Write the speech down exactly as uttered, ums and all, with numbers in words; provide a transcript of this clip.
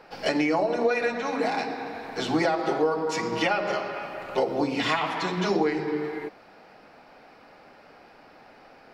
And the only way to do that is we have to work together, but we have to do it